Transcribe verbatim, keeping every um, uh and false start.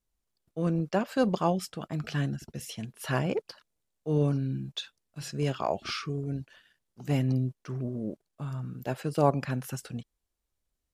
Und dafür brauchst du ein kleines bisschen Zeit und es wäre auch schön, wenn du, ähm, dafür sorgen kannst, dass du nicht